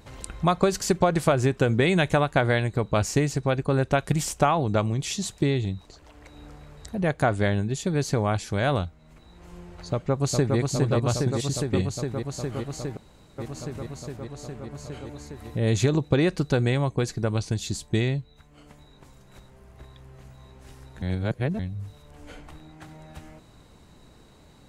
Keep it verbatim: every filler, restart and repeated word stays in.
Uma coisa que você pode fazer também, naquela caverna que eu passei, você pode coletar cristal, dá muito X P, gente. Cadê a caverna? Deixa eu ver se eu acho ela. Só pra você ver, você ver, você ver, você ver, você ver, você ver, você ver. Você vê, você vê, você vê, você vê, você vê. É, gelo preto também é uma coisa que dá bastante X P.